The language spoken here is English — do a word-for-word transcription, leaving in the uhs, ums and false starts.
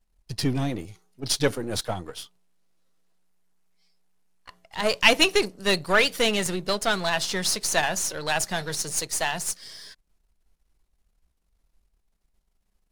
to two ninety. What's different in this Congress? I, I think the, the great thing is we built on last year's success, or last Congress's success.